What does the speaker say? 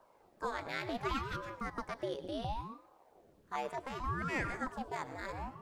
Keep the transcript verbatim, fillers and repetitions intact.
ก่อนหน้านี้ก็ยังทำทำตามปกติดิใครจะไปรู้นะทำคลิปแบบนั้น